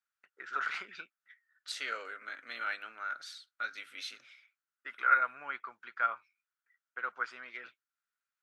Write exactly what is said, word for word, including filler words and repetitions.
es horrible. Sí, obvio, me, me imagino más, más difícil. Sí, claro, era muy complicado. Pero pues sí, Miguel,